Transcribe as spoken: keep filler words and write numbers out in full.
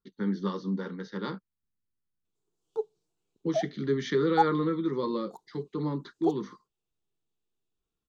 gitmemiz lazım der mesela. O şekilde bir şeyler ayarlanabilir valla. Çok da mantıklı olur.